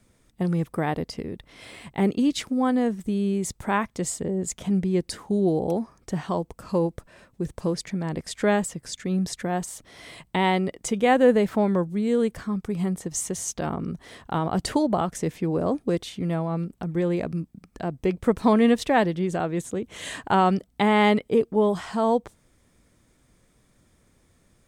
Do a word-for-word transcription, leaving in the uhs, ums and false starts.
and we have gratitude. And each one of these practices can be a tool to help cope with post-traumatic stress, extreme stress. And together they form a really comprehensive system, um, a toolbox, if you will, which, you know, I'm, I'm really a, a big proponent of strategies, obviously. Um, and it will help